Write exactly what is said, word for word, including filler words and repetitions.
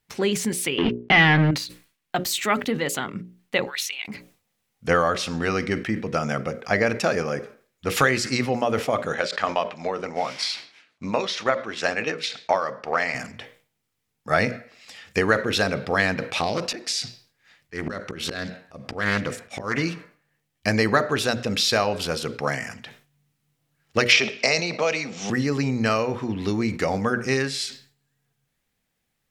complacency and obstructivism that we're seeing. There are some really good people down there, but I got to tell you, like, the phrase evil motherfucker has come up more than once. Most representatives are a brand, right? They represent a brand of politics, they represent a brand of party, and they represent themselves as a brand. Like, should anybody really know who Louis Gohmert is?